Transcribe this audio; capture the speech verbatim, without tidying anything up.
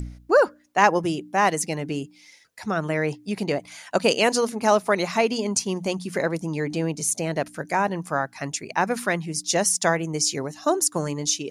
Woo! That will be, that is going to be, come on, Larry, you can do it. Okay, Angela from California. Heidi and team, thank you for everything you're doing to stand up for God and for our country. I have a friend who's just starting this year with homeschooling, and she